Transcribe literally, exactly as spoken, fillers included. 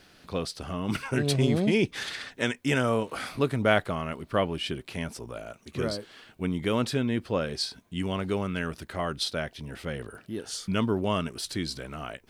close to home, their mm-hmm. T V. And, you know, looking back on it, we probably should have canceled that because right. when you go into a new place, you want to go in there with the cards stacked in your favor. Yes. Number one, it was Tuesday night.